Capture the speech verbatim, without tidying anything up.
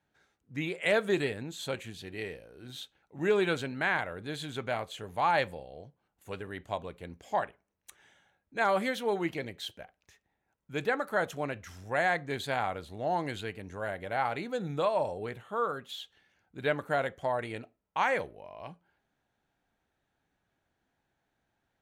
The evidence, such as it is, really doesn't matter. This is about survival for the Republican Party. Now, here's what we can expect. The Democrats want to drag this out as long as they can drag it out, even though it hurts the Democratic Party in Iowa.